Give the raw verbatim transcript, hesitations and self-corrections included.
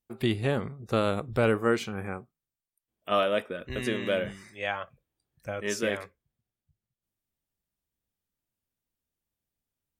be him, the better version of him. Oh, I like that. That's mm, even better. Yeah. That's He's yeah. like